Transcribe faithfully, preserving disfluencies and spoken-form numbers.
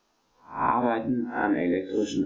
Arbeiten an elektrischen